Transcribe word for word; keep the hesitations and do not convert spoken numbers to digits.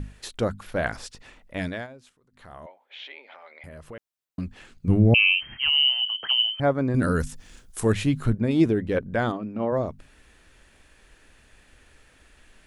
stuck fast. And as for the cow, she hung halfway down the wall of heaven and earth, for she could neither get down nor up.